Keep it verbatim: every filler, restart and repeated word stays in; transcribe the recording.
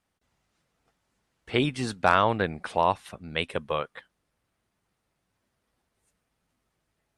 Pages bound in cloth make a book.